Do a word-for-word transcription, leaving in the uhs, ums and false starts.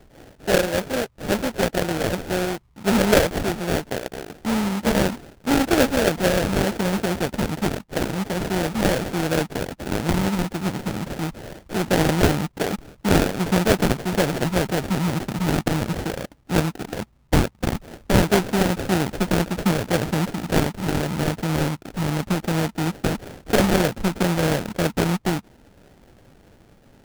对，我是我是觉得旅游是很有趣的那个，嗯，对，因为这个是我觉得那个先生写团体讲，就是他有去那个，然后他之前长期住在曼谷，那以前在统治的时候，就常常请他们帮忙写曼谷的地方。那这次要去，其实之前有在申请在台湾的去曼谷，他们推荐的地方，最后有推荐的在当地。